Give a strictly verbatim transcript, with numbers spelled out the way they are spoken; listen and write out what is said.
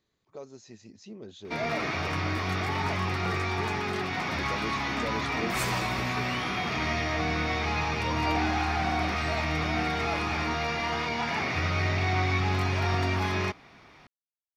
Por causa assim, sim, sim, mas... Uh...